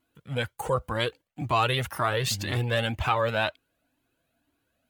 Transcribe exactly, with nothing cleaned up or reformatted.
the corporate body of Christ, mm-hmm. and then empower that